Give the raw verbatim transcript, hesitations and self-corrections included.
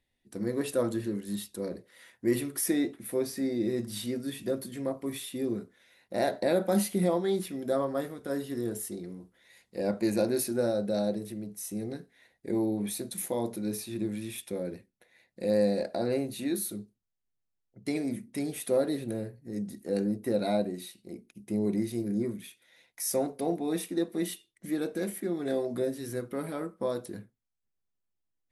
Eu também gostava dos livros de história, mesmo que se fosse redigidos dentro de uma apostila. É- Era a parte que realmente me dava mais vontade de ler, assim. Eu- é, apesar de eu ser da, da área de medicina, eu sinto falta desses livros de história. É, além disso, tem, tem histórias, né, é, de- é, literárias, é, que têm origem em livros, que são tão boas que depois vira até filme, né? Um grande exemplo é o Harry Potter.